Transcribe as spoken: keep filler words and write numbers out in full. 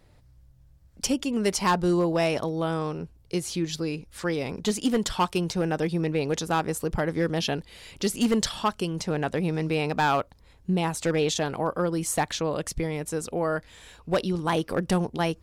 taking the taboo away alone is hugely freeing. Just even talking to another human being, which is obviously part of your mission, just even talking to another human being about masturbation or early sexual experiences or what you like or don't like